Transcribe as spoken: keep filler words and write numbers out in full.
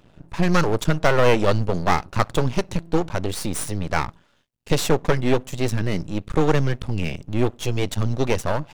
팔만 오천 달러의 연봉과 각종 혜택도 받을 수 있습니다. 캐시 호컬 뉴욕 주지사는 이 프로그램을 통해 뉴욕주 및 전국에서